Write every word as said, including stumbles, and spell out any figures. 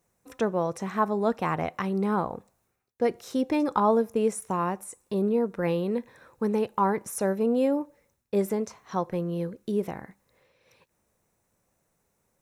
comfortable to have a look at it, I know. But keeping all of these thoughts in your brain when they aren't serving you isn't helping you either.